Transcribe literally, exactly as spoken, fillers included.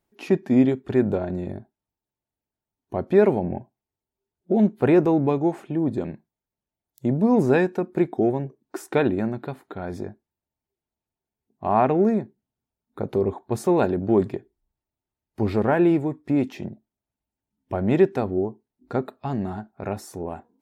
четыре предания. По первому, он предал богов людям и был за это прикован к скале на Кавказе. А орлы, которых посылали боги, пожирали его печень по мере того, как она росла.